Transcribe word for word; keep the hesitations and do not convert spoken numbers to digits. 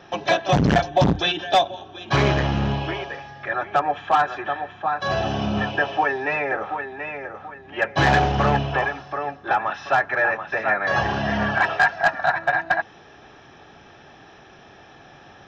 Porque tú eres bombito. Que no estamos fácil, estamos fácil. Este fue el negro, fue el negro. Y esperen pronto, esperen pronto la masacre de este género.